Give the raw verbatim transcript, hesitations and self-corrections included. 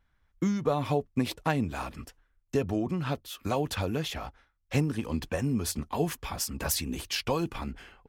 Überhaupt nicht einladend. Der Boden hat lauter Löcher. Henry und Ben müssen aufpassen, dass sie nicht stolpern